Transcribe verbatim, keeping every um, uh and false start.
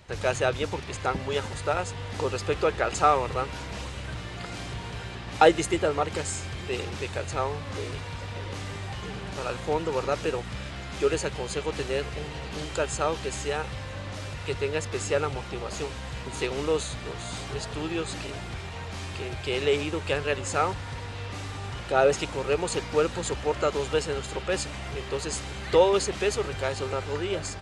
Acá sea bien porque están muy ajustadas con respecto al calzado, ¿verdad? Hay distintas marcas de, de calzado de, de, para el fondo, ¿verdad? Pero yo les aconsejo tener un, un calzado que sea que tenga especial amortiguación. Según los, los estudios que, que, que he leído que han realizado, cada vez que corremos el cuerpo soporta dos veces nuestro peso, entonces todo ese peso recae sobre las rodillas.